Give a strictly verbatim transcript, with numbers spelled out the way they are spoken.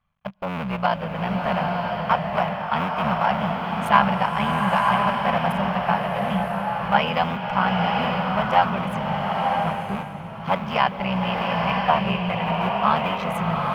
ಮತ್ತೊಂದು ವಿವಾದದ ನಂತರ ಅಕ್ಬರ್ ಅಂತಿಮವಾಗಿ ಸಾವಿರದ ಐನೂರ ಅರವತ್ತರ ವಸಂತಕಾಲದಲ್ಲಿ ಬೈರಮ್ ಖಾನ್ನನ್ನು ವಜಾಗೊಳಿಸಿದನು ಮತ್ತು ಹಜ್ ಯಾತ್ರೆ ಮೇಲೆ ಮೆಕ್ಕಾಗೆ ತೆರಳಲು ಆದೇಶಿಸಿದನು.